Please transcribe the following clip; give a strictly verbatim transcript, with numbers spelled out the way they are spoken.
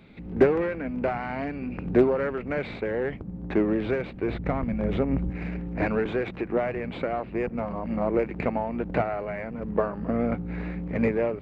doing and dying, do whatever's necessary to resist this communism and resist it right in South Vietnam, not let it come on to Thailand or Burma, any of the other